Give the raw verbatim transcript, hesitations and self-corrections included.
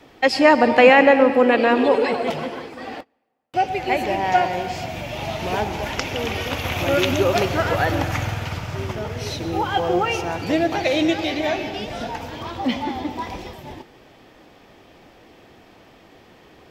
Siya, bantayanan mo po na namo. Hi guys. Mag. Maligo may kuan. Sumipol sa. Di na taka-init yan yan.